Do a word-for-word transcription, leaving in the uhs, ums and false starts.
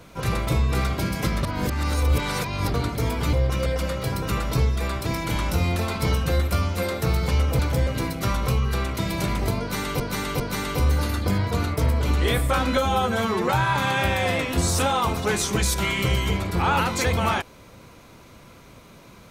If I'm gonna ride someplace risky, I'll take my